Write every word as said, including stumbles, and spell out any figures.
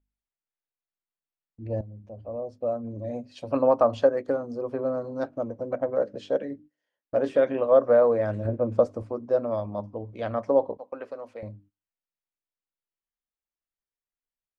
جامد ده، خلاص بقى من ايه، شوف لنا مطعم شرقي كده ننزلوا فيه، بما ان احنا الاتنين بنحب الاكل الشرقي. ماليش في الاكل الغربي اوي يعني، ممكن فاست فود ده انا مطلوب يعني، اطلبه كل فين وفين.